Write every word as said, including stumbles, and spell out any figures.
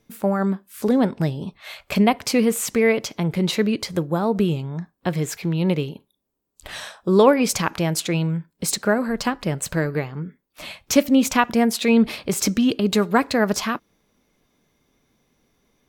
form fluently, connect to his spirit, and contribute to the well-being of his community. Lori's tap dance dream is to grow her tap dance program. Tiffany's tap dance dream is to be a director of a tap